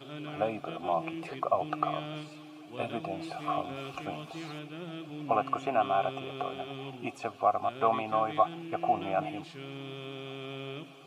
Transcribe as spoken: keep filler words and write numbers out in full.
Labour market outcomes, evidence from strengths. Oletko sinä määrätietoinen, itsevarma, dominoiva ja kunnianhimoinen?